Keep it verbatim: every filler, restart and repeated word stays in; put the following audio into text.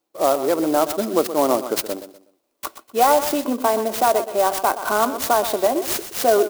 Uh, we have an announcement. What's going on, Kristen? Yeah, so you can find this out at chaos dot com slash events. So